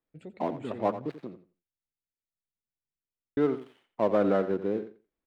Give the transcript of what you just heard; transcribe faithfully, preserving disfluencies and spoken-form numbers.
Bu çok kötü bir Abi şey ya. haklısın. Görüyoruz haberlerde de.